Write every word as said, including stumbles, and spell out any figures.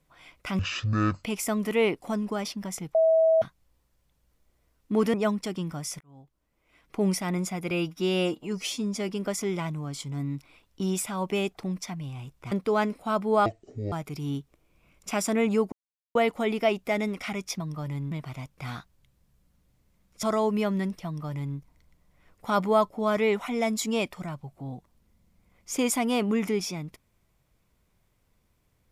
당신의 백성들을 권고하신 것을 보아 모든 영적인 것으로 봉사하는 자들에게 육신적인 것을 나누어주는 이 사업에 동참해야 했다. 또한 과부와 고아들이 자선을 요구할 권리가 있다는 가르침 경건을 받았다. 더러움이 없는 경건은 과부와 고아를 환난 중에 돌아보고 세상에 물들지 않도록